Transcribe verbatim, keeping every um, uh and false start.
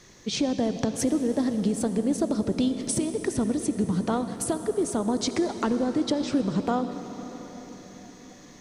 විෂය ආදායම් තක්සේරු නිලධාරීන්ගේ සංගමේ සභාපති සේනික සමරසිංහ මහතා, සංගමේ සමාජික අනුරාධ ජයශ්‍රී මහතා,